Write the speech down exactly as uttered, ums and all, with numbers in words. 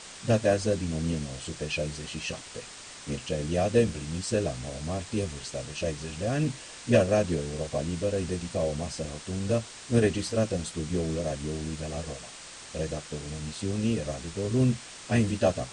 Da datează din o mie nouă sute șaizeci și șapte. Mircea Eliade împlinise la nouă martie vârsta de șaizeci de ani, iar Radio Europa Liberă îi dedica o masă rotundă înregistrată în studioul radioului de la Roma. Redactorul emisiunii, Radu Dolun, a invitat